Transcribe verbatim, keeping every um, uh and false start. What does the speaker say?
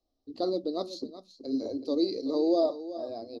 بيتكلم بنفس الطريق اللي هو يعني